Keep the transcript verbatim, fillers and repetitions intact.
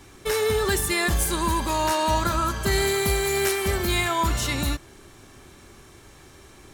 Сердцу город.